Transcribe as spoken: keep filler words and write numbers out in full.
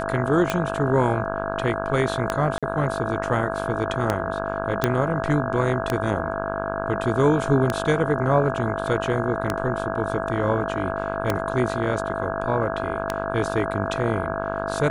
Conversions to Rome take place in consequence of the tracts for the times. I do not impute blame to them, but to those who, instead of acknowledging such Anglican principles of theology and ecclesiastical polity as they contain, set